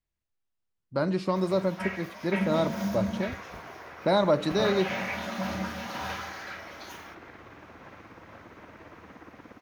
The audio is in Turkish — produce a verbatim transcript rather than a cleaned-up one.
Bence şu anda zaten tek rakipleri Fenerbahçe. Fenerbahçe'de